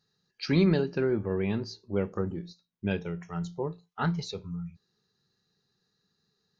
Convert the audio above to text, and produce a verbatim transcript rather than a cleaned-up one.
Three military variants were produced: military transport, anti-submarine.